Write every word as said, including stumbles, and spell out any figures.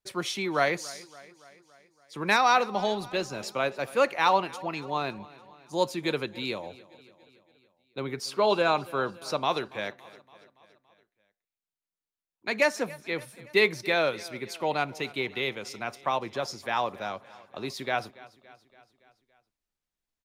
Rashee Rice. So we're now out of the Mahomes business, but I, I feel like Allen at twenty-one is a little too good of a deal. Then we could scroll down for some other pick. I guess if, if Diggs goes, we could scroll down and take Gabe Davis, and that's probably just as valid without uh, these two guys.